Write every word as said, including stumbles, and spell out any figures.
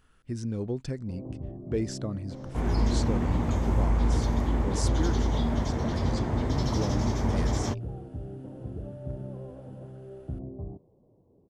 His noble technique, based on his profound study of the box, was spiritualized by his glowing fancy.